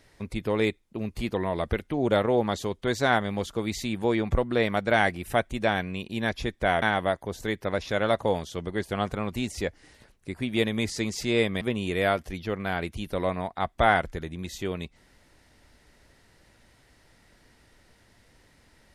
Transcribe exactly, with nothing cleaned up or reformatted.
Un, titoletto, un titolo, no, l'apertura, Roma sotto esame, Moscovici, voi un problema, Draghi, fatti danni, inaccettabile, Nava costretto a lasciare la Consob. Questa è un'altra notizia che qui viene messa insieme. Venire, altri giornali titolano a parte le dimissioni